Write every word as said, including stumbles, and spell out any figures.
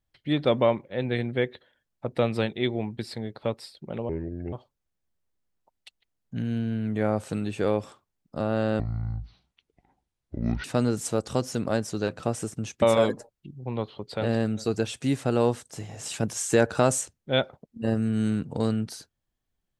gespielt, aber am Ende hinweg hat dann sein Ego ein bisschen gekratzt, meiner Meinung nach. Mm, ja, finde ich auch. Ähm, ich fand es war trotzdem eins so der krassesten Äh, Spielzeit. hundert Prozent. Ähm, so der Spielverlauf, ich fand es sehr krass. Ja, Ähm, und